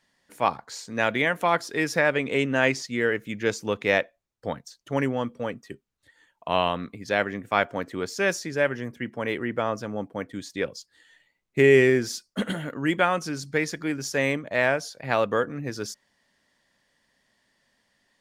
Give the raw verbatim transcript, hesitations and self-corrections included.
Fox. Now, De'Aaron Fox is having a nice year if you just look at points, twenty-one point two. Um, he's averaging five point two assists. He's averaging three point eight rebounds and one point two steals. His rebounds is basically the same as Halliburton. His